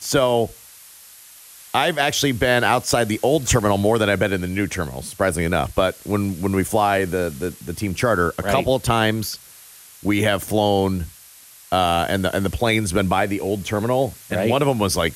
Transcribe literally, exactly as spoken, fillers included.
So I've actually been outside the old terminal more than I've been in the new terminal, surprisingly enough. But when, when we fly the, the, the team charter, a right. couple of times we have flown uh, and, the, and the plane's been by the old terminal. And right. one of them was like